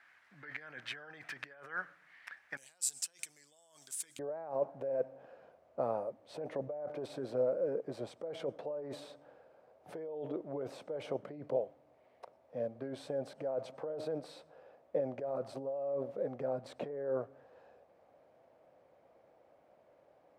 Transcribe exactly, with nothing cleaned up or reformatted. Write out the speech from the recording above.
begun a journey together, and it hasn't taken me long to figure out that uh, Central Baptist is a is a special place filled with special people, and do sense God's presence and God's love and God's care.